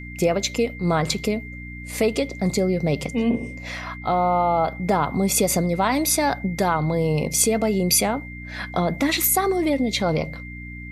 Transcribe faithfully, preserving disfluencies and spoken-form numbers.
девочки, мальчики, fake it until you make it. Mm. Uh, да, мы все сомневаемся, да, мы все боимся. Uh, даже самый уверенный человек